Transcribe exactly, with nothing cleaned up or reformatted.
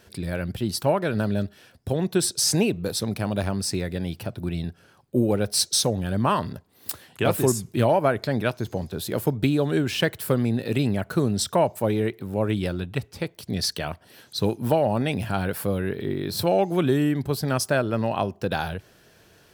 Ytterligare en pristagare, nämligen Pontus Snibb, som kammade hem segern i kategorin Årets sångare man. Grattis. Jag får, ja, verkligen grattis Pontus. Jag får be om ursäkt för min ringa kunskap vad, är, vad det gäller det tekniska. Så varning här för eh, svag volym på sina ställen och allt det där.